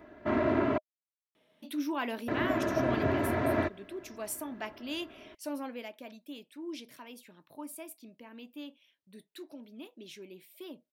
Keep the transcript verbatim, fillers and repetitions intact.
Et toujours à leur image, toujours en les plaçant au centre de tout, tu vois, sans bâcler, sans enlever la qualité et tout. J'ai travaillé sur un process qui me permettait de tout combiner, mais je l'ai fait.